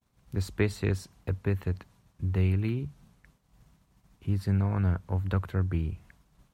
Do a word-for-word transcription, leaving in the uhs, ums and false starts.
The species epithet "dailyi" is in honor of Doctor B.